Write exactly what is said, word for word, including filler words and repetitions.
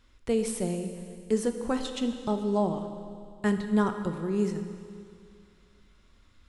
they say, is a question of law and not of reason.